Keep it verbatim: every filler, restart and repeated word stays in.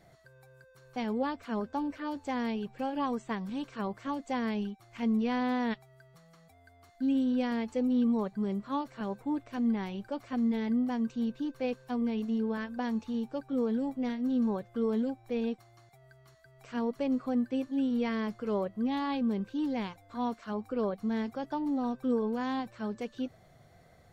แต่ว่าเขาต้องเข้าใจเพราะเราสั่งให้เขาเข้าใจธัญญาลียาจะมีโหมดเหมือนพ่อเขาพูดคำไหนก็คำนั้นบางทีพี่เป๊กเอาไงดีวะบางทีก็กลัวลูกนะมีโหมดกลัวลูกเป๊กเขาเป็นคนติดลียาโกรธง่ายเหมือนพี่แหละพอเขาโกรธมาก็ต้องงอกลัวว่าเขาจะคิด